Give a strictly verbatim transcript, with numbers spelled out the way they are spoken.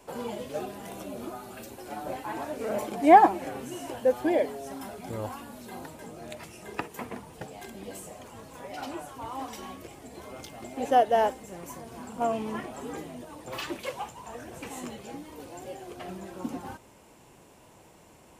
Yeah, that's weird. Yeah. He said that um,